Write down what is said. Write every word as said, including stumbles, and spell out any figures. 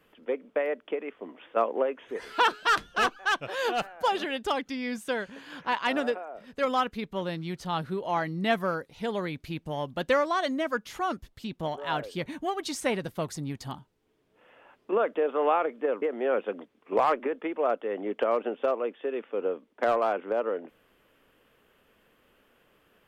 It's Big Bad Kitty from Salt Lake City. Pleasure to talk to you, sir. I, I know that there are a lot of people in Utah who are never Hillary people, but there are a lot of never Trump people right. out here. What would you say to the folks in Utah? Look, there's a lot of you know, there's a lot of good people out there in Utah. I was in Salt Lake City for the paralyzed veterans.